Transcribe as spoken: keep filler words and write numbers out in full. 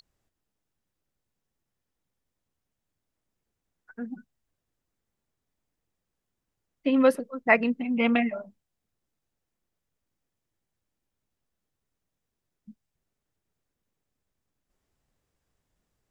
Uhum. Sim, você consegue entender melhor.